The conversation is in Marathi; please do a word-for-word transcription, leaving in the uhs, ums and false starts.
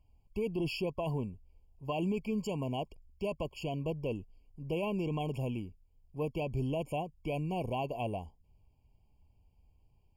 ते दृश्य पाहून वाल्मिकींच्या मनात त्या पक्ष्यांबद्दल दया निर्माण झाली व त्या भिल्लाचा त्यांना राग आला.